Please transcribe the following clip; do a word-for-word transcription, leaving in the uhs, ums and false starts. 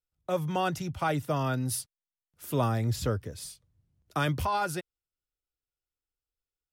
of Monty Python's Flying Circus. I'm pausing.